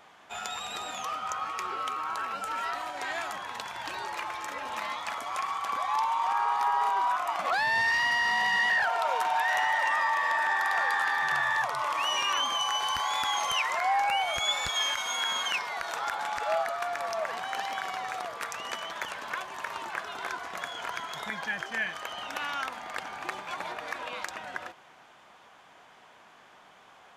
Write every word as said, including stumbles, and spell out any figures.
That's it. No.